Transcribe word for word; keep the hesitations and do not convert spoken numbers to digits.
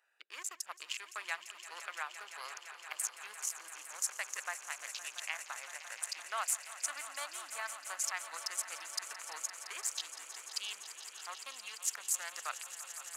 It is a top issue for young people around the world, as youths will be most affected by climate change and biodiversity loss. So with many young first-time voters heading to the polls this twenty fifteen, how can youths concerned about